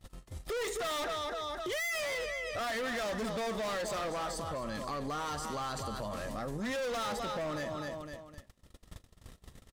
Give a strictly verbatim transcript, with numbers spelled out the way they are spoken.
Alright, here we go. This Bodvar is our last opponent. Our last, last opponent. My real last opponent.